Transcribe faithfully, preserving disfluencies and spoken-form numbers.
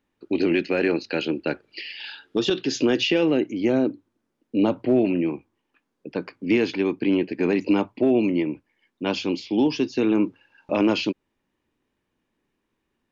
удовлетворен, скажем так. Но все-таки сначала я напомню, так вежливо принято говорить, напомним нашим слушателям о нашем